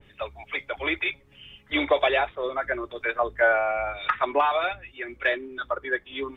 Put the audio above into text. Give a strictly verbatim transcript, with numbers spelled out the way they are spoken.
del conflicte polític, i un cop allà s'adona que no tot és el que semblava i emprèn a partir d'aquí un